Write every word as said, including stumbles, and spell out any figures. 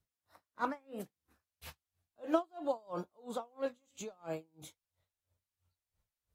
I mean, another one who's only just joined.